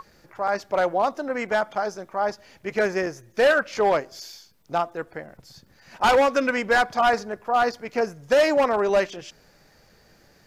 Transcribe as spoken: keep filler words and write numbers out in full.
Christ, but I want them to be baptized in Christ because it is their choice, not their parents. I want them to be baptized into Christ because they want a relationship.